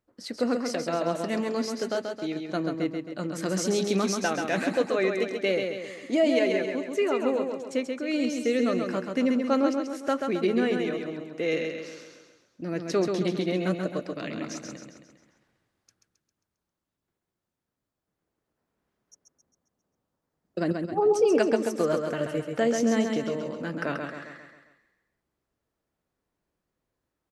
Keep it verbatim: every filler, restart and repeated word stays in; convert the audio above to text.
宿泊者が忘れ物したって言ったので、あの探しに行きましたみたいなことを言ってきて、いやいやいや、こっちがもうチェックインしてるのに勝手に他のスタッフ入れないでよと思って、なんか超キレキレになったことがありましたね。だから日本人がホストだったら絶対しないけど、なんか